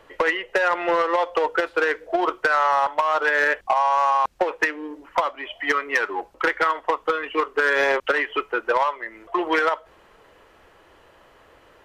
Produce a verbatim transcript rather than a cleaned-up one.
Păite am luat-o către curtea mare a fostei fabrici Pionierul. Cred că am fost în jur de trei sute de oameni. Clubul era